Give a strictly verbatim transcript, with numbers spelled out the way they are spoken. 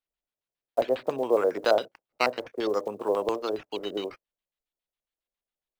Aquesta modularitat fa que escriure controladors de dispositius.